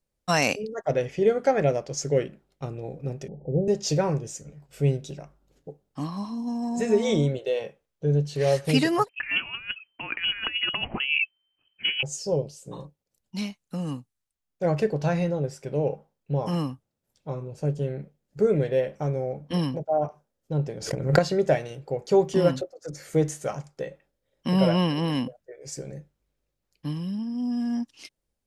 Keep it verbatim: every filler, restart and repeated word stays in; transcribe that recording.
はい。その中でフィルムカメラだとすごい、あの、なんていうの、全然違うんですよね、雰囲気が。あ全然いい意あ。味で、全然違う雰囲気が。フィルム、そうですあ、ね。ね、うん、だから結構大変なんですけど、まうん、あ、あの、最近、ブームで、あの、うん、また、なんていうんですかね、昔みたいに、こう、供給がちうん、ょっとずつ増えつつあって、うん、だから、いいなっうん、てなってるんですよね。うん。うーん。